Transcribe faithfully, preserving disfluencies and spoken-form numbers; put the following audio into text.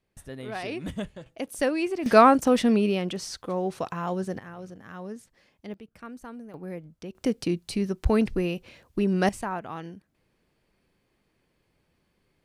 Right? It's so easy to go on social media and just scroll for hours and hours and hours, and it becomes something that we're addicted to, to the point where we miss out on